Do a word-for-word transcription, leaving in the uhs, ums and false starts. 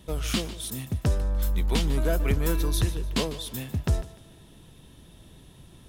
Пошел с ней, не помню, как приметил себе во сне.